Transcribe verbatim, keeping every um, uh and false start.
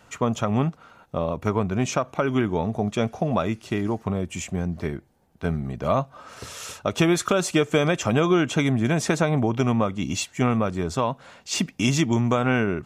오십 원 장문 어, 백 원 드는 샵 팔구일공 공짜인 콩마이케이로 보내주시면 되, 됩니다. 아, 케이비에스 클래식 에프엠의 저녁을 책임지는 세상의 모든 음악이 이십 주년을 맞이해서 십이 집 음반을